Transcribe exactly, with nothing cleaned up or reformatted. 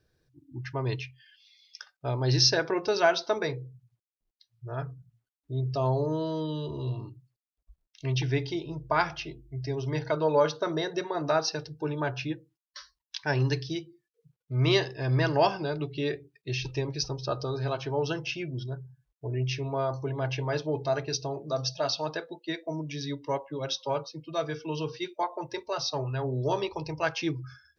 ultimamente. Uh, mas isso é para outras áreas também, né? Então, a gente vê que, em parte, em termos mercadológicos, também é demandado certa polimatia, ainda que me, é menor, né, do que este tema que estamos tratando relativo aos antigos, né, onde a gente tinha uma polimatia mais voltada à questão da abstração, até porque, como dizia o próprio Aristóteles, tem tudo a ver filosofia com a contemplação, né, o homem contemplativo,